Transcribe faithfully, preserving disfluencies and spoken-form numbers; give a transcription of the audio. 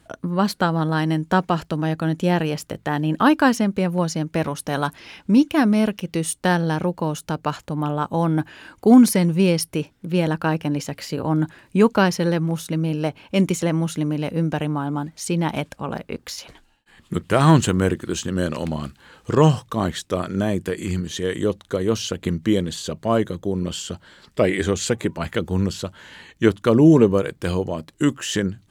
vastaavanlainen tapahtuma, joka nyt järjestetään, niin aikaisempien vuosien perusteella, mikä merkitys tällä rukoustapahtumalla on, kun sen viesti vielä kaiken lisäksi on jokaiselle muslimille, entiselle muslimille ympäri maailman, sinä et ole yksin? No tämä on se merkitys nimenomaan. Rohkaista näitä ihmisiä, jotka jossakin pienessä paikakunnassa tai isossakin paikakunnassa, jotka luulevat, että he ovat yksin,